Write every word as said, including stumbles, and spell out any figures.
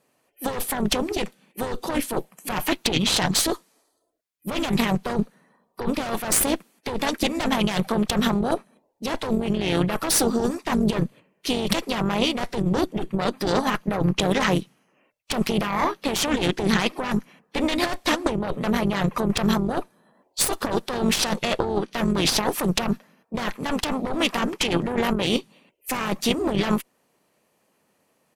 vừa phòng chống dịch, vừa khôi phục và phát triển sản xuất. Với ngành hàng tôm, cũng theo Vasep, từ tháng chín năm hai nghìn không trăm hai mươi mốt, giá tôm nguyên liệu đã có xu hướng tăng dần khi các nhà máy đã từng bước được mở cửa hoạt động trở lại. Trong khi đó, theo số liệu từ Hải quan, tính đến hết tháng mười một năm hai nghìn không trăm hai mươi mốt, xuất khẩu tôm sang e u tăng mười sáu phần trăm, đạt năm trăm bốn mươi tám triệu đô la Mỹ và chiếm mười lăm